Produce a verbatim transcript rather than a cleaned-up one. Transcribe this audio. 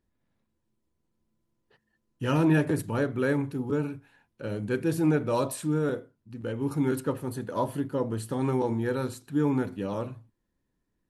Ja, nee, ek is baie bly om te hoor. Uh, dit is inderdaad so, die Bybelgenootskap van Suid-Afrika bestaan nou al meer as tweehonderd jaar.